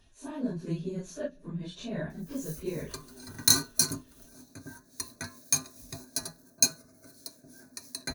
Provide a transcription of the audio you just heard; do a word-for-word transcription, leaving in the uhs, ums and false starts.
Silently he had slipped from his chair and disappeared.